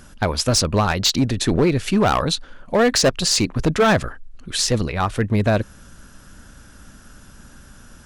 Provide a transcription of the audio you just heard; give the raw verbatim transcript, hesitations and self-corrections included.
I was thus obliged either to wait a few hours or accept a seat with the driver, who civilly offered me that